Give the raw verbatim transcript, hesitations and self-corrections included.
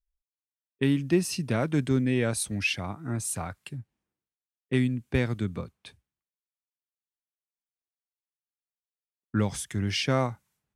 et il décida de donner à son chat un sac et une paire de bottes. Lorsque le chat